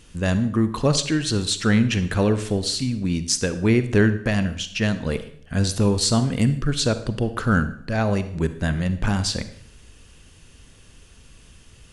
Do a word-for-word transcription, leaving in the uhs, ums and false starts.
Then grew clusters of strange and colorful seaweeds that waved their banners gently, as though some imperceptible current dallied with them in passing.